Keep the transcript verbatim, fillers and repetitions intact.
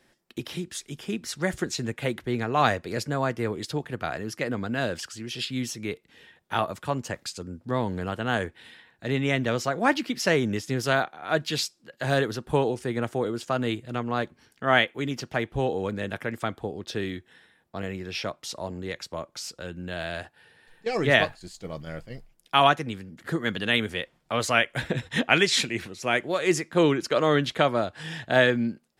he keeps he keeps referencing the cake being a lie, but he has no idea what he's talking about, and it was getting on my nerves because he was just using it out of context and wrong, and I don't know. And in the end, I was like, why do you keep saying this? And he was like, I just heard it was a Portal thing and I thought it was funny. And I'm like, all right, we need to play Portal. And then I can only find Portal two on any of the shops on the Xbox. And uh, the Orange yeah. box is still on there, I think. Oh, I didn't even, couldn't remember the name of it. I was like, I literally was like, what is it called? It's got an orange cover. Um,